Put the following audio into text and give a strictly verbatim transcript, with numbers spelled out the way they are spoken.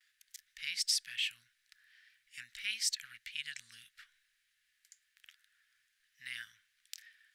paste special, and paste a repeated loop. Now,